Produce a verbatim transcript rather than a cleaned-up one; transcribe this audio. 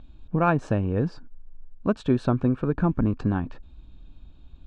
What I say is, let's do something for the company tonight.